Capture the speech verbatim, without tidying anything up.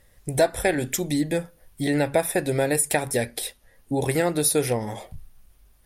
D'après le Toubib, il n'a pas fait de malaise cardiaque, ou rien de ce genre.